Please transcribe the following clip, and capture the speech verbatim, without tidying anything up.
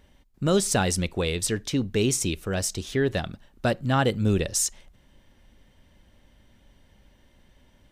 Most seismic waves are too bassy for us to hear them, but not at Moodus.